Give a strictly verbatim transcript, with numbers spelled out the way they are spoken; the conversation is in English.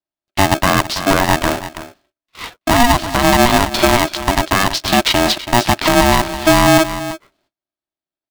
and Bob's World. One of the fundamental tenets of Bob's teachings was the command of love.